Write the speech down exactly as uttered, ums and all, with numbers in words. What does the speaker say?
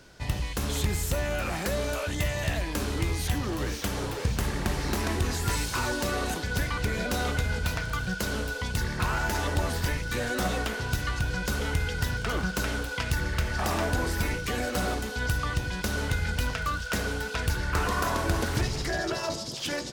She said, hell yeah, screw it. I was picking up, I was picking up, I was picking up, I was picking up shit.